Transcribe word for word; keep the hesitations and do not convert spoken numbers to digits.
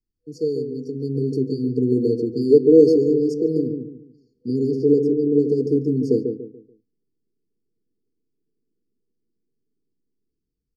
से मतलब मिल चुके हैं, इंटरव्यू ले चुके हैं, ये कोई ऐसे मिस कर नहीं महाराष्ट्र इलेक्शन में मुलाकात हुई थी उनसे।